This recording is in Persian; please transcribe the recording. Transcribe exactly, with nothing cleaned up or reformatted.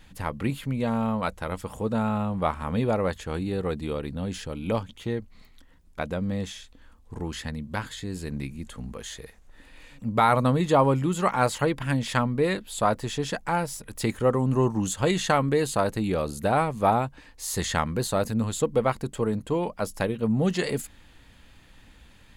تبریک میگم از طرف خودم و همه برای بچه‌های رادیو آرینا، ان شاءالله که قدمش روشنی بخش زندگیتون باشه. برنامه جوالدوز رو عصرهای پنجشنبه ساعت شش عصر، تکرار اون رو روزهای شنبه ساعت یازده و سه شنبه ساعت نه صبح به وقت تورنتو از طریق موج اف